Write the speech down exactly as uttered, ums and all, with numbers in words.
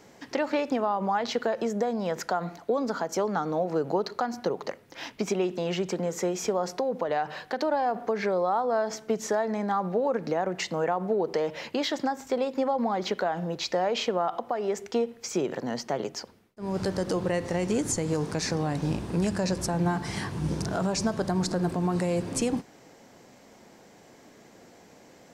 Трехлетнего мальчика из Донецка. Он захотел на Новый год конструктор. Пятилетней жительнице Севастополя, которая пожелала специальный набор для ручной работы, и шестнадцатилетнего мальчика, мечтающего о поездке в северную столицу. Вот эта добрая традиция «Елка желаний», мне кажется, она важна, потому что она помогает тем,